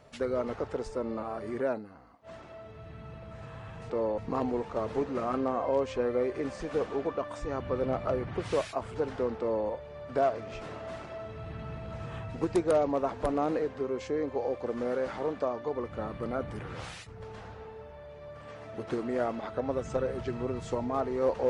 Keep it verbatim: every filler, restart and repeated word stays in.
deegaana ka tirsan Hiiraan to maamulka Puntland oo sheegay in sida ugu dhaqsiyaha badan ay ku soo afdar doonto Daesh guddiga madax bannaan ee doorashooyinka oo kormeeray xarunta gobolka Banaadir gudoomiyaha maxkamadda sare ee Jamhuuriyadda Soomaaliya